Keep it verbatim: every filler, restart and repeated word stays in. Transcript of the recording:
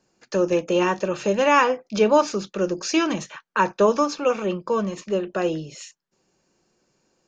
de Teatro Federal llevó sus producciones a todos los rincones del país.